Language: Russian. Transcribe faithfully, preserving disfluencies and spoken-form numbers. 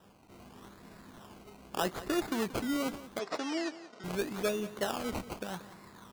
А что случилось? Почему заикаешься?